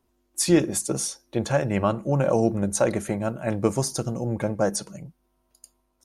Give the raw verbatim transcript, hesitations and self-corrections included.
Ziel ist es, den Teilnehmern ohne erhobenen Zeigefinger einen bewussteren Umgang beizubringen.